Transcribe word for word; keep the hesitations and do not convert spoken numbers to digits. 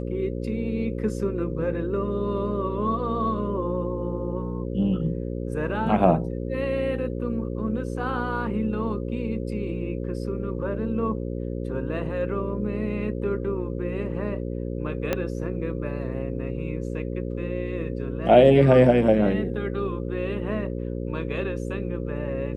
की चीख सुन भर लो, जरा कुछ देर तुम उन साहिलों की चीख सुन भर लो, जो लहरों में तो डूबे हैं मगर संग बह नहीं सकते, जो लहरों में तो डूबे हैं मगर संग बह